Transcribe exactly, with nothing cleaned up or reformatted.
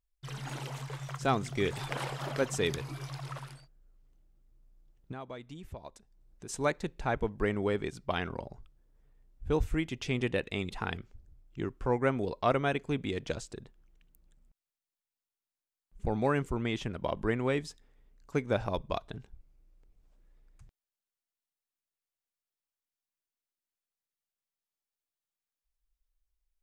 Sounds good. Let's save it. Now by default, the selected type of brainwave is binaural. Feel free to change it at any time. Your program will automatically be adjusted. For more information about brainwaves, click the Help button.